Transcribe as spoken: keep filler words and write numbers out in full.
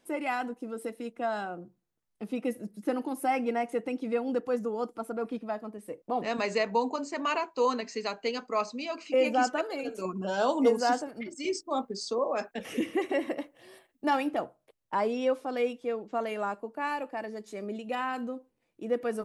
seriado que você fica, fica, você não consegue, né? Que você tem que ver um depois do outro para saber o que, que vai acontecer. Bom, é, mas é bom quando você maratona, que você já tem a próxima. E eu que fiquei exatamente. aqui esperando. Não, não exatamente. Se isso com uma pessoa. Não, então. Aí eu falei que eu falei lá com o cara, o cara já tinha me ligado. E depois eu